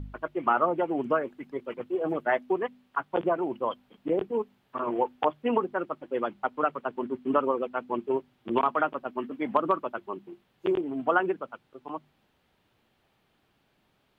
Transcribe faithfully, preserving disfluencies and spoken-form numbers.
ପାଖାପାଖି ବାର ହଜାର ଉର୍ଦ୍ଧ୍ୱ ଏକତିରିଶ ଅଛନ୍ତି ଏବଂ ରାୟପୁରରେ ଆଠ ହଜାର ଉର୍ଦ୍ଧ୍ୱ ଅଛି। ଯେହେତୁ ପଶ୍ଚିମ ଓଡ଼ିଶାର କଥା କହିବା, ଝାରସୁଗୁଡ଼ା କଥା କୁହନ୍ତୁ, ସୁନ୍ଦରଗଡ଼ କଥା କୁହନ୍ତୁ, ନୂଆପଡ଼ା କଥା କୁହନ୍ତୁ କି ବରଗଡ଼ କଥା କୁହନ୍ତୁ କି ବଲାଙ୍ଗୀର କଥା କୁହନ୍ତୁ, ସମସ୍ତ